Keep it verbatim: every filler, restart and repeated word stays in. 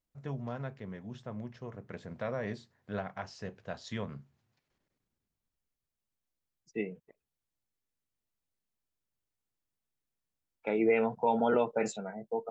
parte humana que me gusta mucho representada es la aceptación. Sí, que ahí vemos cómo los personajes poco